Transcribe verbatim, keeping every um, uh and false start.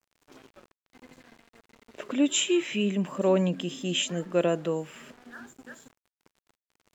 включи фильм хроники хищных городов